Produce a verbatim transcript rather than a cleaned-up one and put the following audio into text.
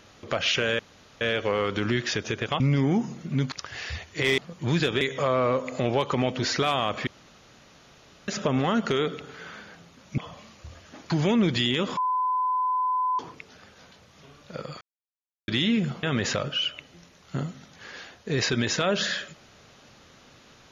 pas cher, euh, de luxe, et cetera. Nous, nous et vous avez, euh, on voit comment tout cela a pu. C'est pas moins que nous pouvons nous dire, euh, dire un message, hein, et ce message